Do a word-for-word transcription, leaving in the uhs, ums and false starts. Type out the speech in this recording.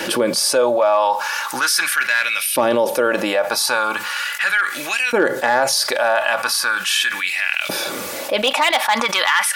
which went so well. Listen for that in the final third of the episode. Heather, what other Ask uh, episodes should we have? It'd be kind of fun to do Ask